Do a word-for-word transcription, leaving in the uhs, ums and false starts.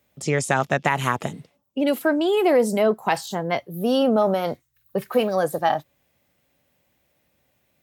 to yourself that that happened? You know, for me, there is no question that the moment with Queen Elizabeth